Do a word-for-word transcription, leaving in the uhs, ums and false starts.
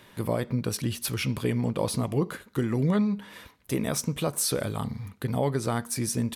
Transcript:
Geweihten das Licht zwischen Bremen und Osnabrück gelungen, den ersten Platz zu erlangen. Genauer gesagt, sie sind